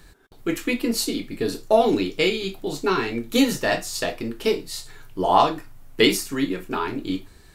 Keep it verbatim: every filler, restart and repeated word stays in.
which we can see because only a equals nine gives that second case. Log base three of nine equals